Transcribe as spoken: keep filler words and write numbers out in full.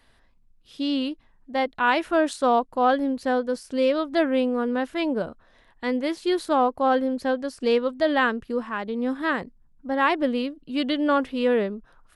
He that I first saw called himself the slave of the ring on my finger, and this you saw called himself the slave of the lamp you had in your hand. But I believe you did not hear him,